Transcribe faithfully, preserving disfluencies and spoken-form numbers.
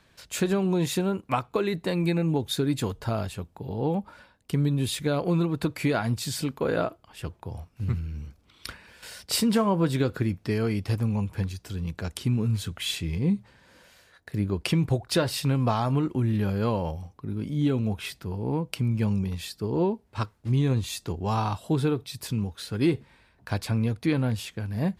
최정근 씨는 막걸리 땡기는 목소리 좋다 하셨고, 김민주 씨가 오늘부터 귀에 안 찢을 거야 하셨고, 음. 친정아버지가 그립대요. 이 대동강 편지 들으니까. 김은숙 씨. 그리고 김복자 씨는 마음을 울려요. 그리고 이영옥 씨도, 김경민 씨도, 박미연 씨도. 와, 호소력 짙은 목소리. 가창력 뛰어난 시간에